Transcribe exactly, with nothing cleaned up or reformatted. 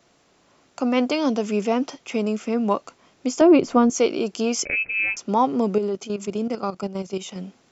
commenting on the revamped training framework Mister Ritzwan said it gives more mobility within the organisation